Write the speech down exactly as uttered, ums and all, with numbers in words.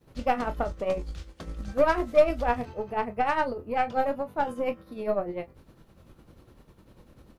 de garrafa pet. Guardei o gargalo e agora eu vou fazer aqui, olha.